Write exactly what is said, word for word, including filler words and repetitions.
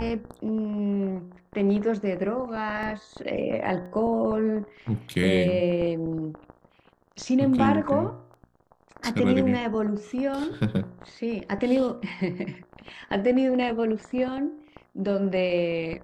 mm, teñidos de drogas, eh, alcohol. Ok, eh, sin ok, ok. embargo, ha Se tenido una redimió. evolución, sí, ha tenido, ha tenido una evolución donde